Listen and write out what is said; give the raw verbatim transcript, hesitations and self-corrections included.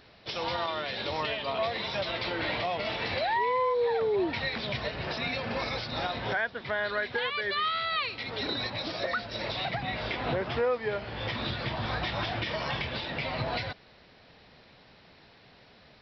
So we're all right. Don't worry about it. Oh. Panther fan right there, baby. There's Sylvia.